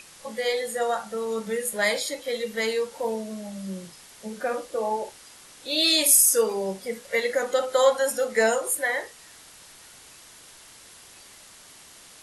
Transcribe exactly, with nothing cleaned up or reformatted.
O deles, eu, do, do Slash, que ele veio com um, um cantor. Isso! Que ele cantou todas do Guns, né?